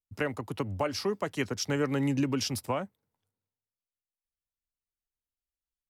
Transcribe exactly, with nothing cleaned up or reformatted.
прям какой-то большой пакет. Это же, наверное, не для большинства.